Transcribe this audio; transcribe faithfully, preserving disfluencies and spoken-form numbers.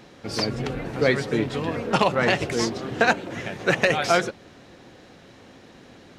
Great speech. Oh, Great thanks. speech. Thanks.